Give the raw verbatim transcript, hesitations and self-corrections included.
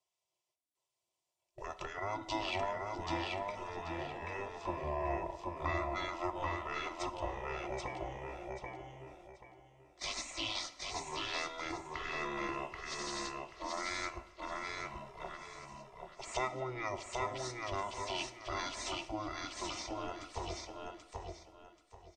Following our first test, basically,